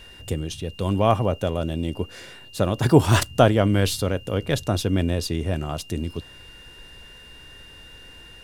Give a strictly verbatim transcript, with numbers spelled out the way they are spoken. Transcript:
näkemys. Että on vahva tällainen, niin kuin sanotaanko hattar ja mössor, että oikeastaan se menee siihen asti niin kuin